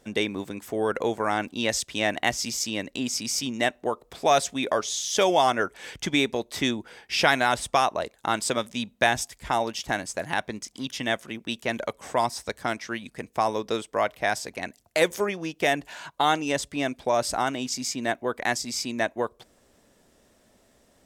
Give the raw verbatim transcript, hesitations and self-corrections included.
Sunday moving forward over on E S P N, S E C, and A C C Network Plus. We are so honored to be able to shine a spotlight on some of the best college tennis that happens each and every weekend across the country. You can follow those broadcasts again every weekend on E S P N Plus, on A C C Network, S E C Network Plus.